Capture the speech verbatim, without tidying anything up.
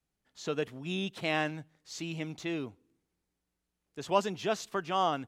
so that we can see him too. This wasn't just for John.